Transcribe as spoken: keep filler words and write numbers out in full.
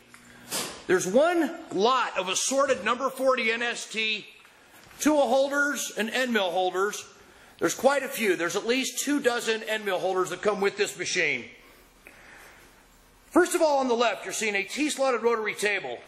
There's one lot of assorted number forty N S T tool holders and end mill holders. There's quite a few. There's at least two dozen end mill holders that come with this machine. First of all, on the left, you're seeing a T-slotted rotary table.